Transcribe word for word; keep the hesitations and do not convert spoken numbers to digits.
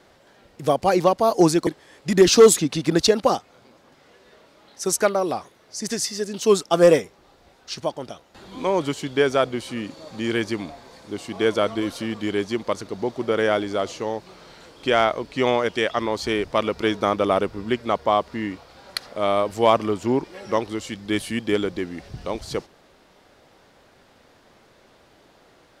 Il ne va pas, il va pas oser dire des choses qui, qui, qui ne tiennent pas. Ce scandale-là, si c'est si une chose avérée, je ne suis pas content. Non, je suis déjà dessus du régime. Je suis déjà dessus du régime parce que beaucoup de réalisations qui, a, qui ont été annoncées par le président de la République n'ont pas pu euh, voir le jour. Donc je suis déçu dès le début. Donc,